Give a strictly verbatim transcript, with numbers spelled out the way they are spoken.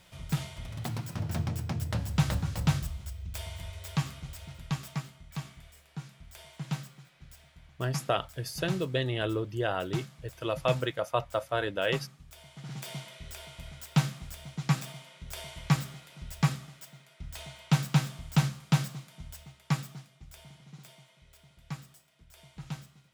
Maestà, essendo beni allodiali, et la fabbrica fatta fare da essi,